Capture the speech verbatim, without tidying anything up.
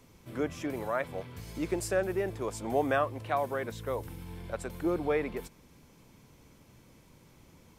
good shooting rifle, you can send it in to us and we'll mount and calibrate a scope. That's a good way to get